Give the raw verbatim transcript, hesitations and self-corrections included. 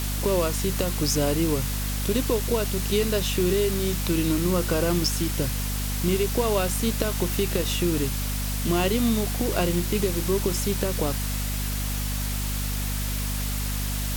kwa wa sita kuzaliwa. Tulipokuwa tukienda shuleni tulinunua kalamu sita. Nilikuwa wa sita kufika shule. Mwalimu mkuu alinipiga viboko sita kwa